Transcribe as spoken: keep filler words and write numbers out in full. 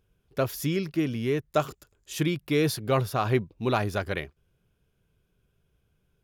تفصیل کے لیے تخت شری کیسھ گڑھ صاحب ملاحظہ کریں۔